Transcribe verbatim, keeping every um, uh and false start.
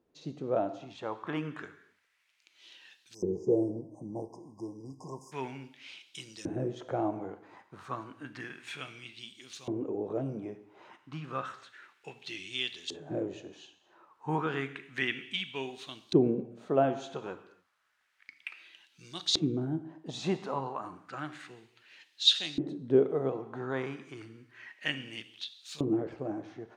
situatie zou klinken. We zijn met de microfoon in de huiskamer van de familie van Oranje, die wacht op de heer des huizes. Hoor ik Wim Ibo van Tong fluisteren. Maxima zit al aan tafel, schenkt de Earl Grey in en nipt van haar glaasje